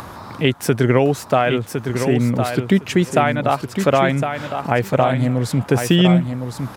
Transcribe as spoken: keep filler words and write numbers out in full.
Jetzt der Grossteil Jetzt der Großteil sind aus der Deutschschweiz, einundachtzig Vereine. Ein Verein haben wir aus dem Tessin.